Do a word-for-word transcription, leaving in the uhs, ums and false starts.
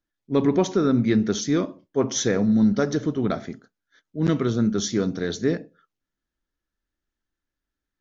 La proposta d'ambientació pot ser un muntatge fotogràfic, una presentació en tres D,